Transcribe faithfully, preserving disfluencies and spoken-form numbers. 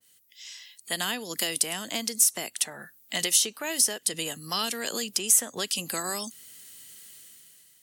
Then I will go down and inspect her, and if she grows up to be a moderately decent-looking girl,